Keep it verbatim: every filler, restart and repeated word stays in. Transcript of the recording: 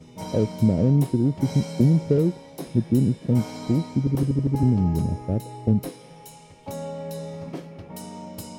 aus meinem beruflichen Umfeld, mit dem ich schon so viele Dinge gemacht habe. Und